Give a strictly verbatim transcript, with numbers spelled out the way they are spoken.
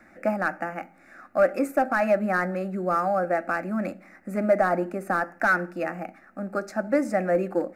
कहलाता है और इस सफाई अभियान में युवाओं और व्यापारियों ने जिम्मेदारी के साथ काम किया है। उनको छब्बीस जनवरी को